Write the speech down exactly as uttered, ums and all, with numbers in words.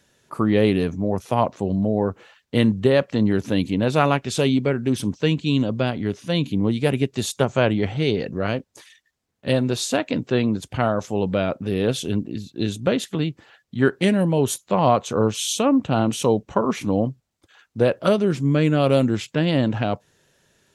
creative, more thoughtful, more in depth in your thinking. As I like to say, you better do some thinking about your thinking. Well, you got to get this stuff out of your head, right? And the second thing that's powerful about this and is, is basically your innermost thoughts are sometimes so personal that others may not understand how